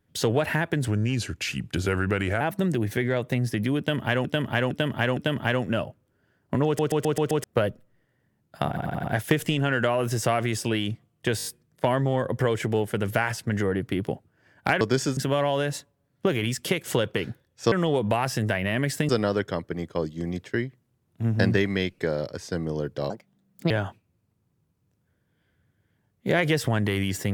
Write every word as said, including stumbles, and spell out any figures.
So what happens when these are cheap? Does everybody have them? Do we figure out things to do with them? I don't them. I don't them. I don't them. I don't know. I don't know what, what, what, what, what, what but uh, at fifteen hundred dollars, it's obviously just far more approachable for the vast majority of people. I don't know this is about all this. Look at he's kick flipping. So I don't know what Boston Dynamics thinks. There's another company called Unitree, mm-hmm. and they make uh, a similar dog. Yeah. Yeah, I guess one day these things